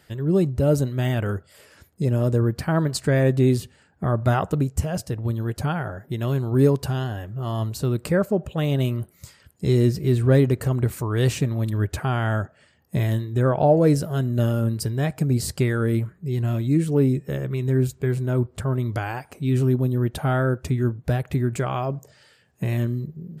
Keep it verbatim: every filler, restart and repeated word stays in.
And it really doesn't matter. You know, the retirement strategies are about to be tested when you retire, you know, in real time. Um, so the careful planning is is ready to come to fruition when you retire. And there are always unknowns, and that can be scary. You know, usually, I mean, there's there's no turning back. Usually when you retire to your back to your job, and